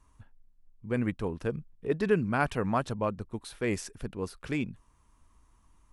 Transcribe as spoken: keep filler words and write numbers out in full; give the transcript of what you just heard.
When we told him, it didn't matter much about the cook's face if it was clean.